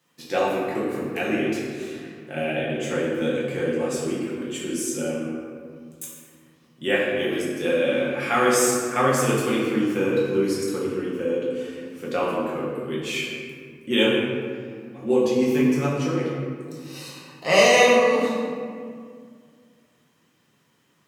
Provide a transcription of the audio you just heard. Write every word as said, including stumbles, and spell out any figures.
Dalvin Cook from Elliott uh, in a trade that occurred last week, which was um, yeah, it was uh, Harris Harris at a twenty-three third, Lewis's twenty-three third for Dalvin Cook, which, you know, what do you think to that trade? Um,